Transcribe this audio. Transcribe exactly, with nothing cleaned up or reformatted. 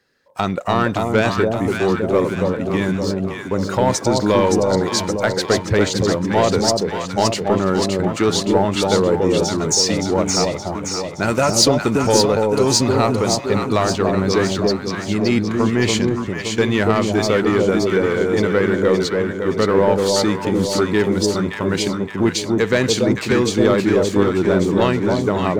and aren't vetted before development begins. When cost is low and expe- expectations are modest, entrepreneurs can just launch their ideas and see what happens. Now that's something, Paul, that doesn't happen in large organizations. You need permission. Then you have this idea that the innovator goes, you're better off seeking forgiveness than permission, which eventually kills the ideas further down the line because you don't have